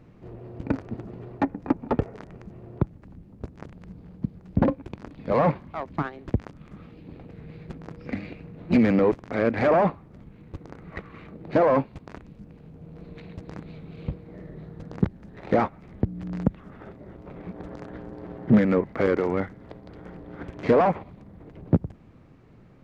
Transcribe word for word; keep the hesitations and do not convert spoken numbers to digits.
Hello? Oh, fine. Give me a notepad. Hello? Hello? Yeah. Give me a notepad over there. Hello?